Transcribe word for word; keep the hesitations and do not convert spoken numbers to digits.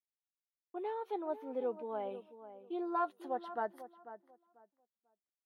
When Alvin was a little boy, he loved to watch buds.